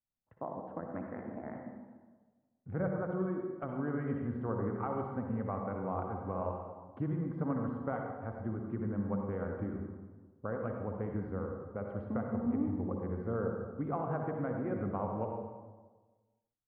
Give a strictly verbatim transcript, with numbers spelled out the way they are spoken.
fall towards my grandparents. Vanessa, that's really a really interesting story because I was thinking about that a lot as well. Giving someone respect has to do with giving them what they are due, right? Like what they deserve. That's respectful mm-hmm. to give people what they deserve. We all have different ideas about what